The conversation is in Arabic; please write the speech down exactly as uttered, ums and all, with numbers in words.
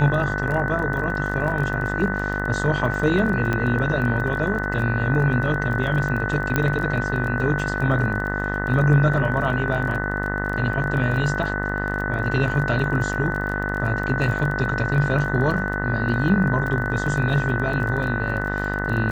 بقى اختراع بقى وبراءة اختراع ومش عارف ايه، بس هو حرفيا اللي بدأ الموضوع دوت كان مؤمن دوت، كان بيعمل سندوتشات كبيره كده، كان سندوتش اسمه ماجنوم. الماجنوم ده كان عباره عن ايه بقى يا معلم؟ كان يحط مايونيز تحت، بعد كده يحط عليه كول سلو، بعد كده يحط قطعتين فراخ كبار مقليين برضو بصوص الناشفيل بقى اللي هو ال